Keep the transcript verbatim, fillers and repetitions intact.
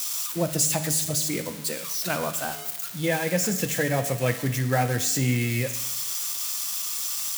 what this tech is supposed to be able to do. And I love that. Yeah, I guess it's the trade-off of like, would you rather see